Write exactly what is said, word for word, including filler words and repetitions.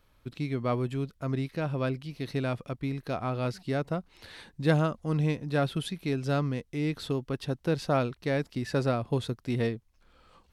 के बावजूद अमेरिका हवालगी के ख़िलाफ़ अपील का आगाज़ किया था, जहां उन्हें जासूसी के इल्ज़ाम में एक सौ पचहत्तर साल कैद की सज़ा हो सकती है।